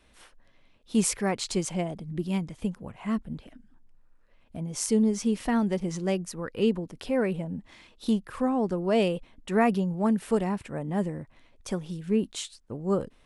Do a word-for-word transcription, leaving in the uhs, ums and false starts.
He scratched his head and began to think what happened him. And as soon as he found that his legs were able to carry him, he crawled away, dragging one foot after another, till he reached the wood.